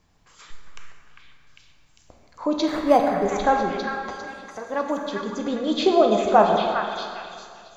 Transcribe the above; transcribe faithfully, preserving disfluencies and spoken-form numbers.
Хочешь, я тебе скажу? Разработчики тебе ничего не скажут.